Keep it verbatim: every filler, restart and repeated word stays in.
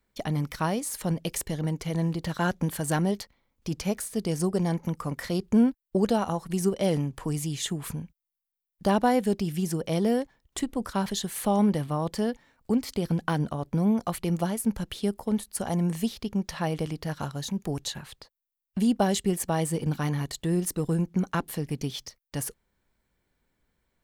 einen Kreis von experimentellen Literaten versammelt, die Texte der sogenannten konkreten oder auch visuellen Poesie schufen. Dabei wird die visuelle, typografische Form der Worte und deren Anordnung auf dem weißen Papiergrund zu einem wichtigen Teil der literarischen Botschaft. Wie beispielsweise in Reinhard Döhls berühmtem Apfelgedicht, das